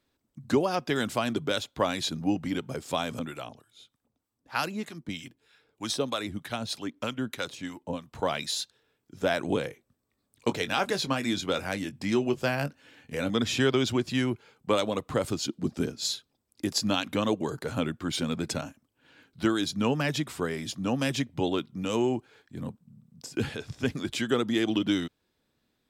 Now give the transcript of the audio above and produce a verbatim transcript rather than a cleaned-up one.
Go out there and find the best price, and we'll beat it by five hundred dollars. How do you compete with somebody who constantly undercuts you on price that way? Okay, now I've got some ideas about how you deal with that, and I'm going to share those with you, but I want to preface it with this. It's not going to work one hundred percent of the time. There is no magic phrase, no magic bullet, no, you know, thing that you're going to be able to do